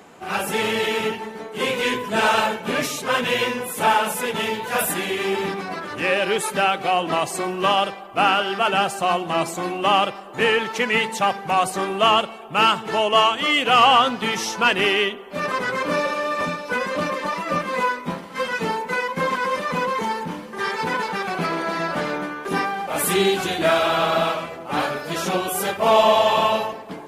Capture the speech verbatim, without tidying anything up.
Hazin, igidlər düşmənin səsini kəsin. Yer üstə qalmasınlar, vəlvələ salmasınlar, bil kimi çapmasınlar, məhv ola İran düşməni. Basicilər, ərtiş ol sepah,